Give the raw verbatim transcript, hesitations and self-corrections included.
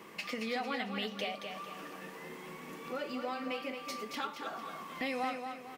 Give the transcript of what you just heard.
Because you don't want to make it. What? You want to make it to the top though? No, you want.